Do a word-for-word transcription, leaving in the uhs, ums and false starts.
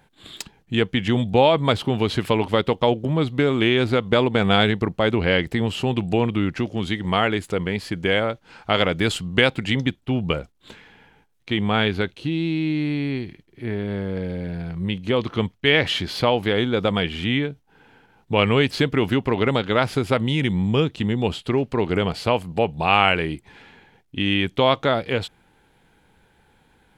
Ia pedir um Bob, mas como você falou que vai tocar algumas, beleza, bela homenagem para o pai do reggae. Tem um som do Bono do YouTube com o Zig Marley também, se der, agradeço. Beto de Imbituba. Quem mais aqui? É... Miguel do Campeche, salve a Ilha da Magia. Boa noite, sempre ouvi o programa graças à minha irmã que me mostrou o programa. Salve Bob Marley. E toca... É...